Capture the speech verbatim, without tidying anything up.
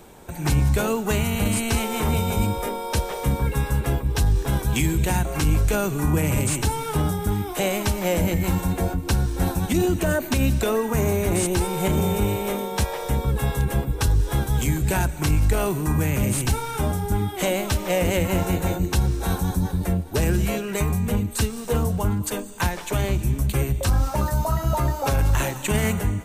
Me going, you got me going, hey, you got me going, you got me going, hey. Well, you led me to the water, I drank it, but I drank